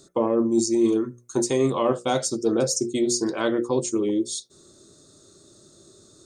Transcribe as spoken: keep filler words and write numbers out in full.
Farm Museum, containing artifacts of domestic use and agricultural use.